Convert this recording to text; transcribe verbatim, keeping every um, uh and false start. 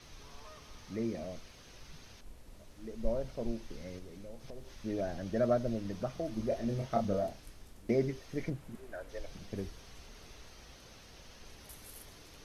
ليا اه. بواقي الخروف يعني، اللي هو الخروف بيبقى عندنا بعد ما بنذبحه بيبقى منه حبة بقى، اللي هي دي بتتركن سنين عندنا في الفريزر.